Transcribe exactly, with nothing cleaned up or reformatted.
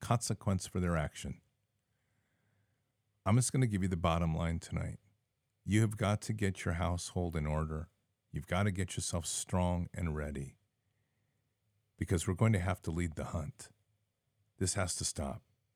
consequence for their action. I'm just going to give you the bottom line tonight. You have got to get your household in order. You've got to get yourself strong and ready, because we're going to have to lead the hunt. This has to stop.